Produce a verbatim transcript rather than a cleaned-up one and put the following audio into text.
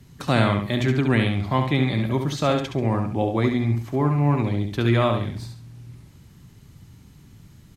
Clown entered the ring honking an oversized horn while waving forlornly to the audience.